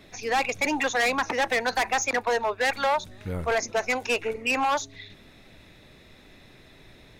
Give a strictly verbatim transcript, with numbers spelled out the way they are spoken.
ciudad, que estén incluso en la misma ciudad, pero en otra casa y no podemos verlos, claro. por la situación que, que vivimos.